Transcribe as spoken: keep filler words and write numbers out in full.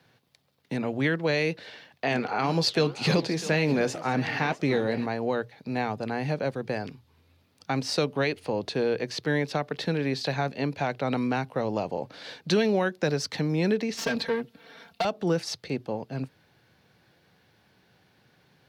in a weird way, and I almost feel guilty saying this, I'm happier in my work now than I have ever been. I'm so grateful to experience opportunities to have impact on a macro level. Doing work that is community-centered, uplifts people, and